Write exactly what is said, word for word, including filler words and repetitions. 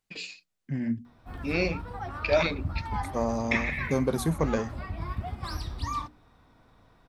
امم. امم كمل. ف كان بني سويف ولا ايه؟